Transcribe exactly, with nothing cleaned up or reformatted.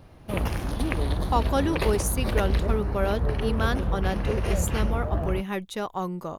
সকলো ঐশ্বিক গ্ৰন্থৰ ওপৰত ঈমান অনাটো ইছলামৰ অপৰিহাৰ্য অংগ।